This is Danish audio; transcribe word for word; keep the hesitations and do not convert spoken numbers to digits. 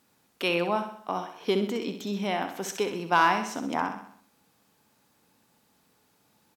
gaver at hente i de her forskellige veje, som jeg